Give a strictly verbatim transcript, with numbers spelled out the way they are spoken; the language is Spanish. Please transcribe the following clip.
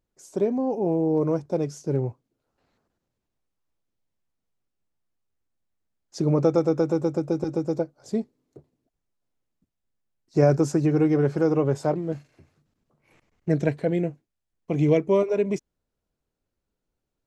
¿Extremo o no es tan extremo? Así como ta ta ta ta ta ta ta ta ta ta ta, ta, ¿así? Ya, entonces yo creo que prefiero tropezarme mientras camino. Porque igual puedo andar en bici.